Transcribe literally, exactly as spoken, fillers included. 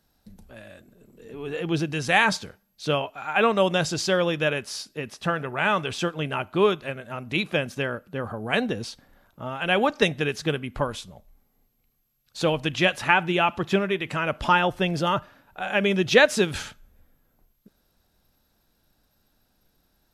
it was it was a disaster. So I don't know necessarily that it's it's turned around. They're certainly not good, and on defense they're they're horrendous. Uh, and I would think that it's going to be personal. So if the Jets have the opportunity to kind of pile things on, I mean, the Jets have